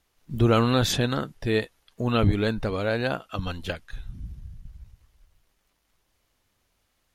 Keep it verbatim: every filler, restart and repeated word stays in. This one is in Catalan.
Durant una escena té una violenta baralla amb en Jack.